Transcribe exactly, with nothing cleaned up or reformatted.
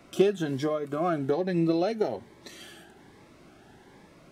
kids enjoy doing, building the Lego.